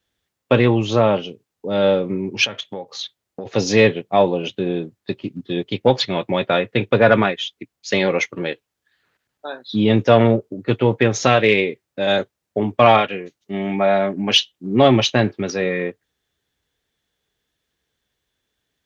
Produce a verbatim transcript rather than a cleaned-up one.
para eu usar hum, os sacos de boxe ou fazer aulas de, de, ki- de kickboxing ou de Muay Thai, tenho que pagar a mais, tipo cem euros por mês. Mas, E então o que eu estou a pensar é ah, comprar uma, uma est- não é uma estante, mas é